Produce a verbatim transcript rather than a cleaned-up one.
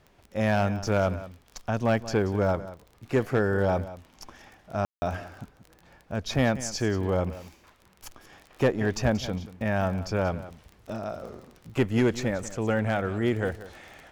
And um, I'd like to uh, give her uh, uh, a chance to um, get your attention and um, uh, give you a chance to learn how to read her.